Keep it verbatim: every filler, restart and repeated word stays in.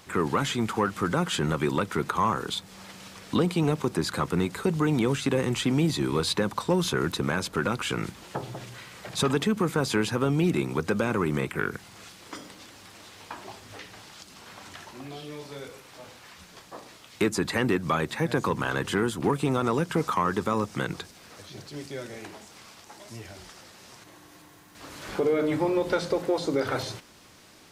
are rushing toward production of electric cars. Linking up with this company could bring Yoshida and Shimizu a step closer to mass production. So the two professors have a meeting with the battery maker. It's attended by technical managers working on electric car development.